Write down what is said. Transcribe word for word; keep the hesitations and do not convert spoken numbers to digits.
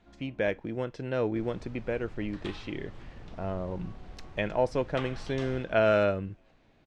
feedback. We want to know. We want to be better for you this year. Um, and also coming soon, um,